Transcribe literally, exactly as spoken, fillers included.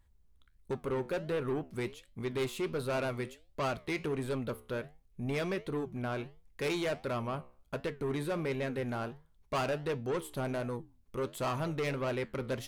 ਉਪਰੋਕਤ ਦੇ ਰੂਪ ਵਿੱਚ ਵਿਦੇਸ਼ੀ ਬਾਜ਼ਾਰਾਂ ਵਿੱਚ ਭਾਰਤੀ ਟੂਰਿਜ਼ਮ ਦਫ਼ਤਰ ਨਿਯਮਿਤ ਰੂਪ ਨਾਲ ਕਈ ਯਾਤਰਾਵਾਂ ਅਤੇ ਟੂਰਿਜ਼ਮ ਮੇਲਿਆਂ ਦੇ ਨਾਲ ਭਾਰਤ ਦੇ ਬੌਧ ਸਥਾਨਾਂ ਨੂੰ ਪ੍ਰੋਤਸਾਹਨ ਦੇਣ ਵਾਲੇ ਪ੍ਰਦਰਸ਼ਨੀ